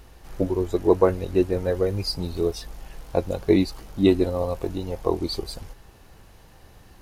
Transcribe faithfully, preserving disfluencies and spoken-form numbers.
Угроза глобальной ядерной войны снизилась, однако риск ядерного нападения повысился.